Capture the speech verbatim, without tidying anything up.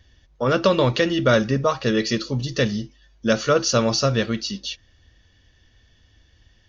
En attendant qu'Hannibal débarque avec ses troupes d'Italie, la flotte s'avança vers Utique.